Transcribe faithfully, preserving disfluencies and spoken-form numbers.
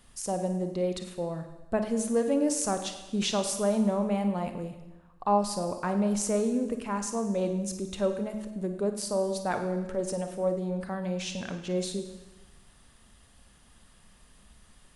seven the day to four. But his living is such, he shall slay no man lightly. Also, I may say you, the castle of maidens betokeneth the good souls that were in prison afore the incarnation of Jesu